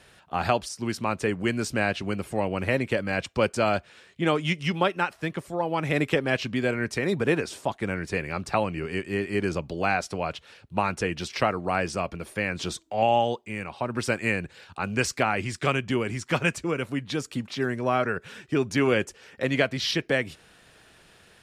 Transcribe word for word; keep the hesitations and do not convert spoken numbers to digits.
uh, helps Luis Mante win this match and win the four-on-one handicap match. But, uh, you know, you, you might not think a four-on-one handicap match would be that entertaining, but it is fucking entertaining. I'm telling you, it, it, it is a blast to watch Mante just try to rise up, and the fans just all in, one hundred percent in on this guy. He's going to do it. He's going to do it. If we just keep cheering louder, he'll do it. And you got these shitbag